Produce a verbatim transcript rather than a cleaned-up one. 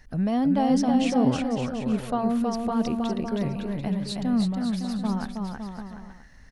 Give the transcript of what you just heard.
A man dies on shore, you follow his body to the grave, and a stone marks the spot.